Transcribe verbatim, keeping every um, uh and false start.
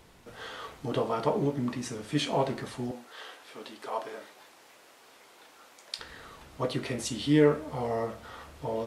Oder weiter oben diese fischartige Form für die Gabel. What you can see here are all